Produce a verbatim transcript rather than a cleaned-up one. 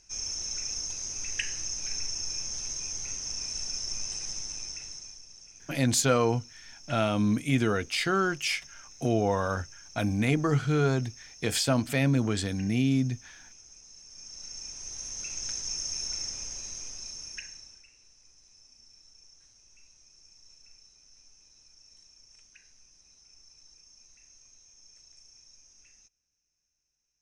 And so um, either a church or a neighborhood, if some family was in need,